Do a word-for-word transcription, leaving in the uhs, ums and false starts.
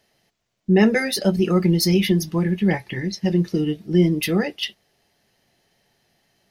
Members of the organization's board of directors have included Lynn Jurich.